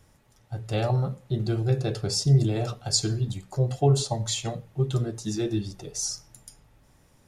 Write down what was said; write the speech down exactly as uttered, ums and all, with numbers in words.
À terme, il devrait être similaire à celui du contrôle-sanction automatisé des vitesses.